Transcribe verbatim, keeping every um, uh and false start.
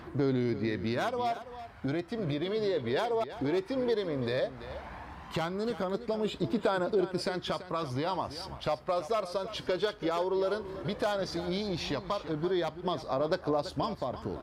bölüğü diye bir yer var. Üretim birimi diye bir yer var. Üretim biriminde kendini kanıtlamış iki tane ırkı sen çaprazlayamazsın. Çaprazlarsan çıkacak yavruların bir tanesi iyi iş yapar, öbürü yapmaz. Arada klasman farkı olur.